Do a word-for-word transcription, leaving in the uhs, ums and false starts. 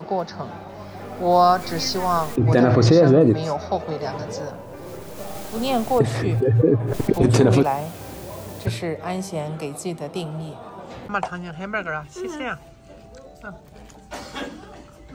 过程，我只希望我的人生没有后悔两个字。不念过去，不知未来，这是安贤给自己的定义。妈尝尝黑麦儿啊，谢谢啊。嗯